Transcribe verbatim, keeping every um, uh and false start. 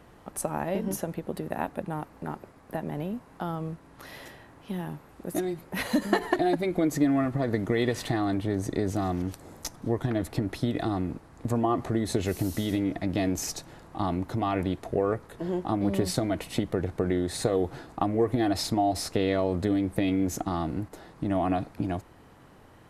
outside. Mm-hmm. Some people do that, but not not that many. Um, yeah. And I, and I think once again, one of probably the greatest challenges is um, we're kind of compete. Um, Vermont producers are competing against um, commodity pork, mm-hmm. um, which mm-hmm. is so much cheaper to produce. So I'm um, working on a small scale, doing things, um, you know, on a you know.